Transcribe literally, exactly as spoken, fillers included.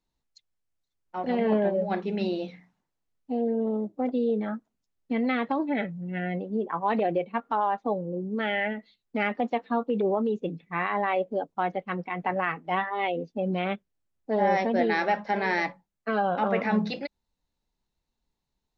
เอาเทั้งหมดทั้งมวลออที่มีเออก็ดีเนาะงั้นนาต้องหางานอีกอ๋อเดี๋ยวเดี๋ยวถ้าปอส่งลิงก์มานาก็จะเข้าไปดูว่ามีสินค้าอะไรเผื่อพอจะทำการตลาดได้ใช่ไหมเออใช่ก็ดีเผื่อนะแบบถเออนัดเออเอาเออเออ ไปทำคลิป